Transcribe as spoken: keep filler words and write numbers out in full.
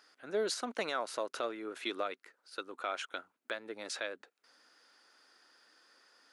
"And there is something else I'll tell you if you like," said Lukashka, bending his head.